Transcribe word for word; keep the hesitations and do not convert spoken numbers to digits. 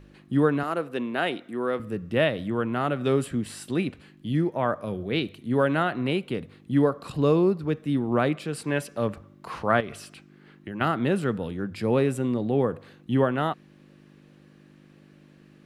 You are not of the night, you are of the day. You are not of those who sleep, you are awake. You are not naked, you are clothed with the righteousness of Christ. You're not miserable, your joy is in the Lord. You are not